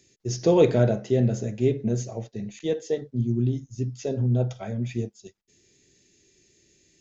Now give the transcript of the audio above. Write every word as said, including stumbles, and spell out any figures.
Historiker datieren das Ergebnis auf den vierzehnten Juli siebzehnhundertdreiundvierzig.